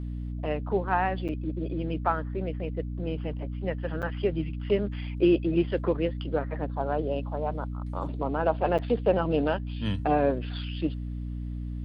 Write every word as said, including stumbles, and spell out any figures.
euh, courage et, et, et mes pensées, mes, sympath- mes sympathies, naturellement, s'il y a des victimes et, et les secouristes qui doivent faire un travail incroyable en, en ce moment. Alors, ça m'attriste énormément. Mm. Euh, c'est,